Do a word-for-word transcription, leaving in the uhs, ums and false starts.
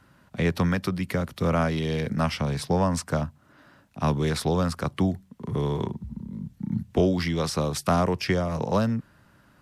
A je to metodika, ktorá je naša, je slovanská, alebo je slovenská tu, používa sa stáročia, len